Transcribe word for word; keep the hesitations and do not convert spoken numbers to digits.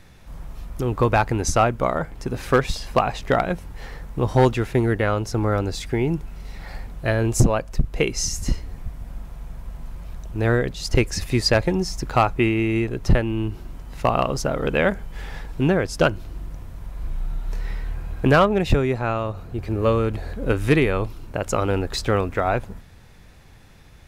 Then we'll go back in the sidebar to the first flash drive. We'll hold your finger down somewhere on the screen and select paste. And there, it just takes a few seconds to copy the ten files that were there, and there, it's done. And now I'm going to show you how you can load a video that's on an external drive.